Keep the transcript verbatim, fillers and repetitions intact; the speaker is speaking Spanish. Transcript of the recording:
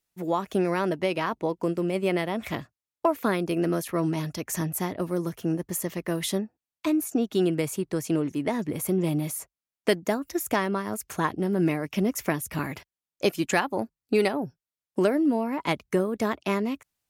walking around the Big Apple con tu media naranja, or finding the most romantic sunset overlooking the Pacific Ocean, and sneaking in besitos inolvidables in Venice. The Delta SkyMiles Platinum American Express card. If you travel, you know. Learn more at go dot amex.